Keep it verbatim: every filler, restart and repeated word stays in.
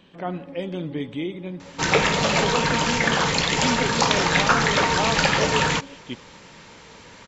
Ich kann Engeln begegnen. Die